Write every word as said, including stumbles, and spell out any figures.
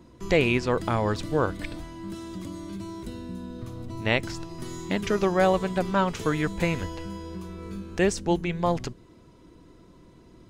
days or hours worked. Next, enter the relevant amount for your payment. This will be multiplied